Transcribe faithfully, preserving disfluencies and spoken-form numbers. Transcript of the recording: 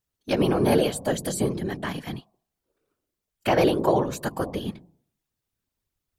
ja minun neljästoista syntymäpäiväni. Kävelin koulusta kotiin.